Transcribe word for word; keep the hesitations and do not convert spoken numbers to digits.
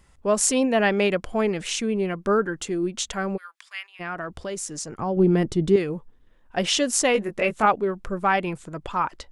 Well, seeing that I made a point of shooting a bird or two each time we were planning out our places and all we meant to do, I should say that they thought we were providing for the pot.